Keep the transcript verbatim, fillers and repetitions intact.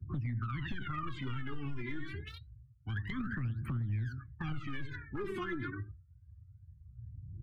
with you, but I can't promise you I know all the answers. What I can promise you is, we'll find them.